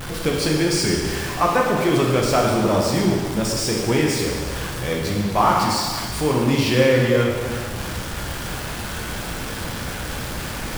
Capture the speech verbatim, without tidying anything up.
tempo sem vencer. Até porque os adversários do Brasil, nessa sequência é, de empates, foram Nigéria,